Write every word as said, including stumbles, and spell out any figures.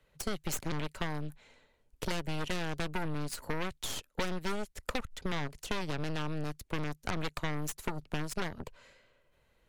typisk amerikan, klädd i röda bomullsshorts och en vit kort magtröja med namnet på något amerikanskt fotbollslag.